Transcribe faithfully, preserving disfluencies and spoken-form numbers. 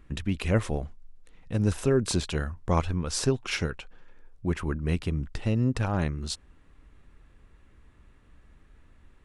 and to be careful. And the third sister brought him a silk shirt, which would make him ten times